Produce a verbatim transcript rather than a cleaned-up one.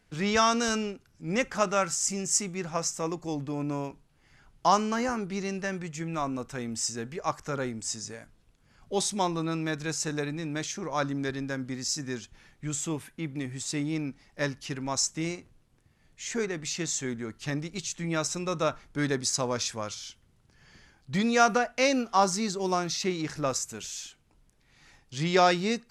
riyanın ne kadar sinsi bir hastalık olduğunu anlayan birinden bir cümle anlatayım size, bir aktarayım size. Osmanlı'nın medreselerinin meşhur alimlerinden birisidir Yusuf İbni Hüseyin el-Kirmasti. Şöyle bir şey söylüyor, kendi iç dünyasında da böyle bir savaş var. Dünyada en aziz olan şey ihlastır. Riyayı